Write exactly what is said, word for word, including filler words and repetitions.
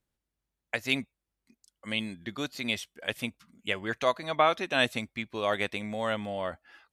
I think, I mean, the good thing is, I think, yeah, we're talking about it, and I think people are getting more and more